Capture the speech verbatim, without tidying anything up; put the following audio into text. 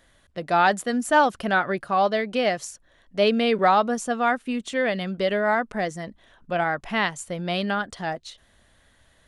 The gods themselves cannot recall their gifts. They may rob us of our future and embitter our present, but our past they may not touch.